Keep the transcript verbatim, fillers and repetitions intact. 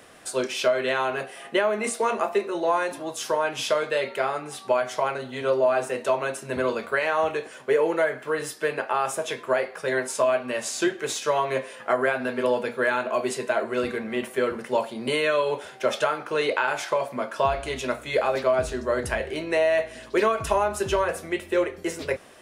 Absolute showdown. Now in this one, I think the Lions will try and show their guns by trying to utilise their dominance in the middle of the ground. We all know Brisbane are such a great clearance side and they're super strong around the middle of the ground. Obviously that really good midfield with Lachie Neale, Josh Dunkley, Ashcroft, McCluggage and a few other guys who rotate in there. We know at times the Giants midfield isn't the